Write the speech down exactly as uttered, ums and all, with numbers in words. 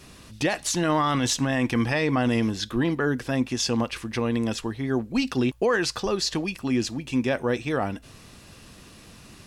Debts no honest man can pay. My name is Greenberg. Thank you so much for joining us. We're here weekly, or as close to weekly as we can get right here on